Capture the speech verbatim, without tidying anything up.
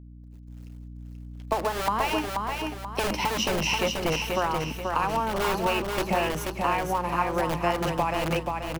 But when my, when my intention shifted from, I want to lose weight because I want to have a revenge body and make body